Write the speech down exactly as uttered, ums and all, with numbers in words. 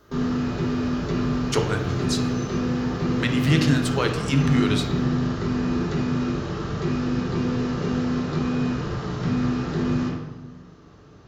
Jordan Peterson. Men i virkeligheden tror jeg, at de indbyrdes